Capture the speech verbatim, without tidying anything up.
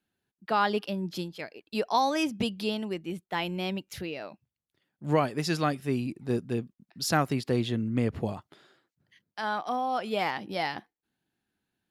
garlic and ginger. You always begin with this dynamic trio. Right. This is like the the, the Southeast Asian mirepoix. Uh, oh, yeah, yeah.